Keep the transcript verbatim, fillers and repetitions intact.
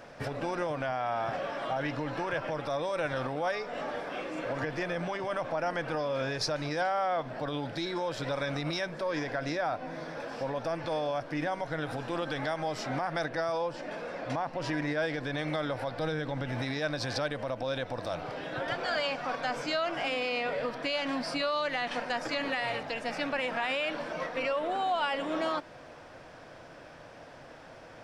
Futuro una avicultura exportadora en Uruguay, porque tiene muy buenos parámetros de sanidad, productivos, de rendimiento y de calidad. Por lo tanto, aspiramos que en el futuro tengamos más mercados, más posibilidades y que tengan los factores de competitividad necesarios para poder exportar. Hablando de exportación, eh, usted anunció la exportación, la autorización para Israel, pero hubo algunos